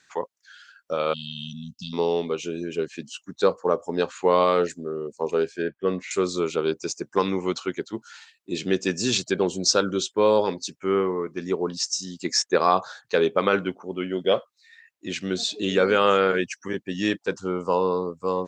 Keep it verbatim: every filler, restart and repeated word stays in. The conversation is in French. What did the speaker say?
fois. Heu, notamment, bah, j'ai j'avais fait du scooter pour la première fois, je me enfin, j'avais fait plein de choses, j'avais testé plein de nouveaux trucs et tout et je m'étais dit j'étais dans une salle de sport un petit peu, heu, délire holistique et cetera, qui avait pas mal de cours de yoga et je me suis et il y avait un et tu pouvais payer peut-être, heu, vingt vingt